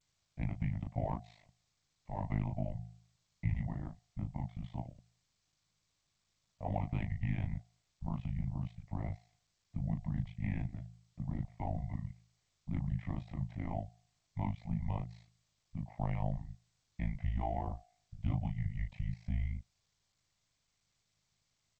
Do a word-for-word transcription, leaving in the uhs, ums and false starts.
and abandoned parts are available anywhere that books are sold. I want to thank again Mercer University Press, the Woodbridge Inn, the Red Phone Booth, Liberty Trust Hotel, Mostly Mutts, the Crown, N P R, W U T C,